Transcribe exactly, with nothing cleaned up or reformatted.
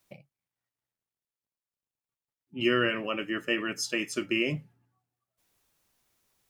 You're in one of your favorite states of being?